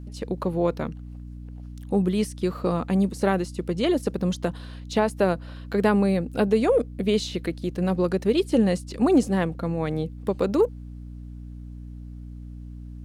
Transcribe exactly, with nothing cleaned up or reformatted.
у кого-то, у близких, они с радостью поделятся, потому что часто, когда мы отдаем вещи какие-то на благотворительность, мы не знаем, кому они попадут.